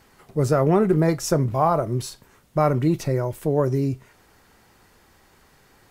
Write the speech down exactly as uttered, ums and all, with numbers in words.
was I wanted to make some bottoms, bottom detail for the